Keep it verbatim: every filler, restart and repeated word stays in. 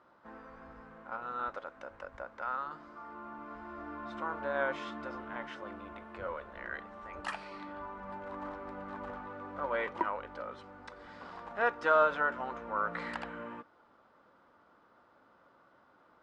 Uh, da da da da da da. Storm Dash doesn't actually need to go in there, I think. Oh wait, no, it does. It does, or it won't work.